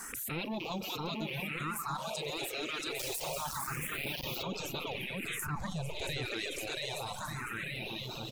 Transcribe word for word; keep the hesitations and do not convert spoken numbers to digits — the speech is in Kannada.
ಸಾರ್ವಭೌಮತ್ವದ ಸಾರ್ವಜನಿಕ ಸಾರ್ವಜನಿಕ ಯೋಚಿಸಲು ಯೋಚಿಸಲು ಎಂದು ಕರೆಯಲಾಯಿತು.